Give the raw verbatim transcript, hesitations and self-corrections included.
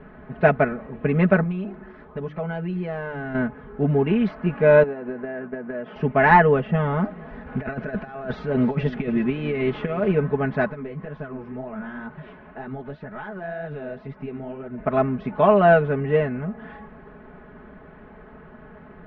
optar per, primer per mi, de buscar una via humorística, de, de, de, de, de superar-ho això, de retratar les angoixes que jo vivia i això, i vam començar també a interessar-nos molt, a anar a moltes xerrades, a assistir a molt, a parlar amb psicòlegs, amb gent, no?